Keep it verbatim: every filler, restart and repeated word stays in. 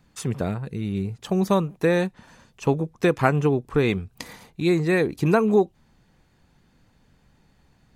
있습니다. 이 총선 때 조국 대 반조국 프레임. 이게 이제 김남국